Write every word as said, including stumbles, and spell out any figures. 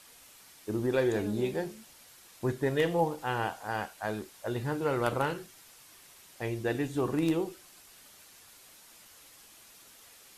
Erubiel Ávila Villegas, pues tenemos a, a, a Alejandro Albarrán, a Indalecio Ríos,